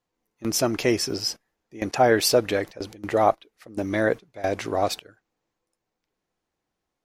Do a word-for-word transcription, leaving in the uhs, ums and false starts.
In some cases, the entire subject has been dropped from the merit badge roster.